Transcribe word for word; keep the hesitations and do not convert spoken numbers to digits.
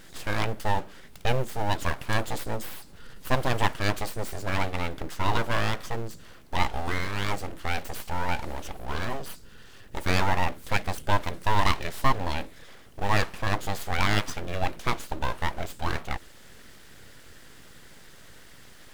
trying to influence our consciousness. Sometimes our consciousness is not even in control of our actions, but it lies and creates a story in which it lies. If I were to put this book and throw it at you suddenly, without conscious reaction, you would touch the book at this black